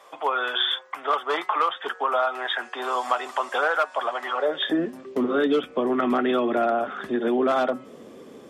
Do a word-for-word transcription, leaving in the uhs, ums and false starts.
Pues dos vehículos circulan en sentido Marín-Pontevedra por la avenida Orense, uno de ellos por una maniobra irregular